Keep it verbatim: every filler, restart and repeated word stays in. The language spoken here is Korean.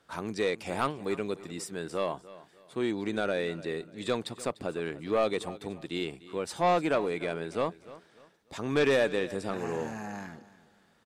강제 개항 뭐 이런 것들이 있으면서 소위 우리나라의 이제 위정척사파들, 유학의 정통들이 그걸 서학이라고 얘기하면서 박멸해야 될 대상으로